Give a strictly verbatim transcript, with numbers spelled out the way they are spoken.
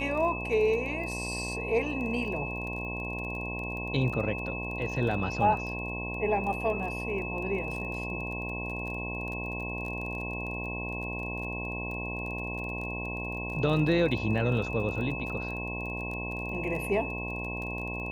Creo que es el Nilo. Incorrecto, es el Amazonas. Ah, el Amazonas, sí, podría ser, sí. ¿Dónde originaron los Juegos Olímpicos? En Grecia.